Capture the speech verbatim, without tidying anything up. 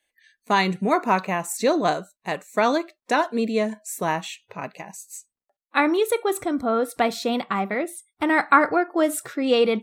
Find more podcasts you'll love at frolic.media slash podcasts. Our music was composed by Shane Ivers, and our artwork was created